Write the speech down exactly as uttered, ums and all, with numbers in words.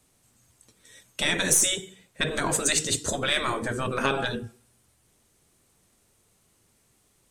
Gäbe es sie, hätten wir offensichtlich Probleme und wir würden handeln.